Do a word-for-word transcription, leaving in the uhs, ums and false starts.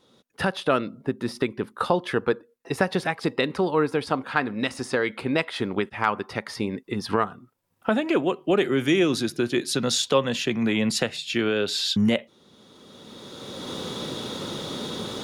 touched on the distinctive culture, but is that just accidental, or is there some kind of necessary connection with how the tech scene is run? I think it, what, what it reveals is that it's an astonishingly incestuous net